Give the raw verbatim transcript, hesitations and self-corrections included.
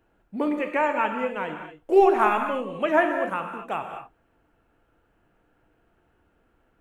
มึงจะแก้งานนี้ยังไงกูถามมึงไม่ใช่มึงถามกูกลับ